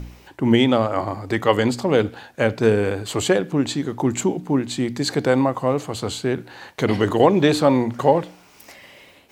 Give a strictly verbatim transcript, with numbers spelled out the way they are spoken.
Du mener, og det gør Venstre vel, at øh, socialpolitik og kulturpolitik, det skal Danmark holde for sig selv. Kan du begrunde det sådan kort?